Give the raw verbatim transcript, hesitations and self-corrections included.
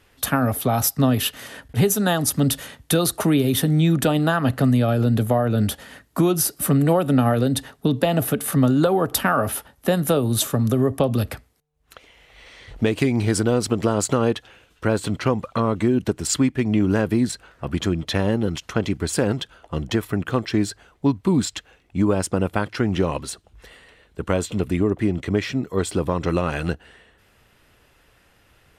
tariff last night. But his announcement does create a new dynamic on the island of Ireland. Goods from Northern Ireland will benefit from a lower tariff than those from the Republic. Making his announcement last night, President Trump argued that the sweeping new levies of between ten and twenty percent on different countries will boost U S manufacturing jobs. The President of the European Commission, Ursula von der Leyen,